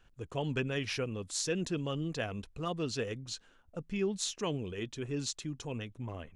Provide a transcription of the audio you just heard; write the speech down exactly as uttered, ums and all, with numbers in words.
The combination of sentiment and plover's eggs appealed strongly to his Teutonic mind.